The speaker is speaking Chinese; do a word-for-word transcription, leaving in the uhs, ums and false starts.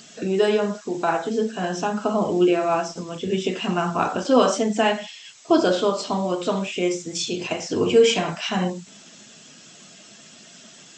娱乐用途吧，就是可能上课很无聊啊什么就会去看漫画。可是我现在或者说从我中学时期开始，我就想看